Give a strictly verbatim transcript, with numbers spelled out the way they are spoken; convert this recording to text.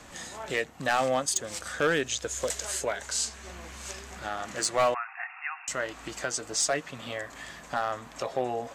It now wants to encourage the foot to flex, um, as well as heel strike. Because of the siping here, um, the whole